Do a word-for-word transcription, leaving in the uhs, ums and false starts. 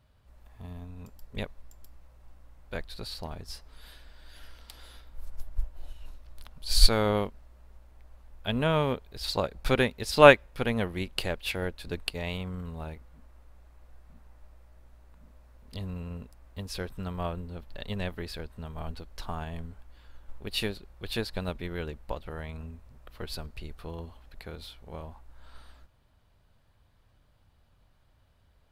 And yep, back to the slides. So I know it's like putting it's like putting a recapture to the game, like in in certain amount of in every certain amount of time, which is which is gonna be really bothering for some people because, well,